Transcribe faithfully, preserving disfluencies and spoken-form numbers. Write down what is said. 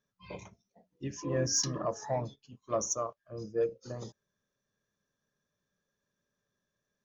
Il fit un signe à Franck qui plaça un verre plein.